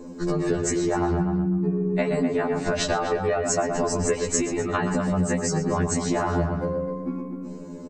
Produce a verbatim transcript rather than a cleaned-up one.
vierzig Jahren. Ellen Young verstarb im Jahr zweitausendsechzehn im Alter von sechsundneunzig Jahren.